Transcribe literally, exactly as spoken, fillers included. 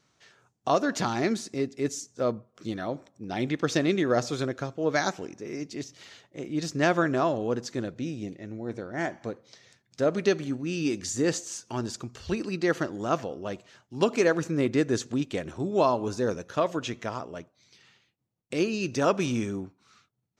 Other times it, it's, uh, you know, ninety percent indie wrestlers and a couple of athletes. It just, it, you just never know what it's going to be and, and where they're at. But W W E exists on this completely different level. Like, look at everything they did this weekend. Who all was there? The coverage it got. Like, A E W